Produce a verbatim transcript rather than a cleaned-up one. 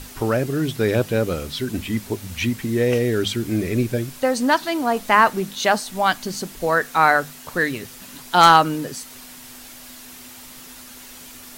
parameters? They have to have a certain G- GPA or a certain anything? There's nothing like that. We just want to support our queer youth. Um,